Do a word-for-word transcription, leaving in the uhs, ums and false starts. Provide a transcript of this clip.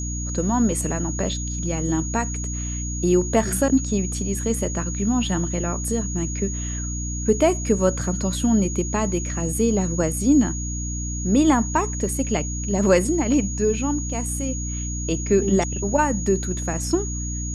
comportement, mais cela n'empêche qu'il y a l'impact. Et aux personnes qui utiliseraient cet argument, j'aimerais leur dire ben, que peut-être que votre intention n'était pas d'écraser la voisine, mais l'impact, c'est que la, la voisine a les deux jambes cassées et que la loi, de toute façon,